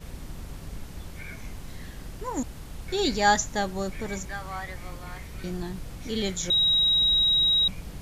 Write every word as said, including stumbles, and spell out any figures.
Ну, и я с тобой поразговаривала, Афина. Или Джо.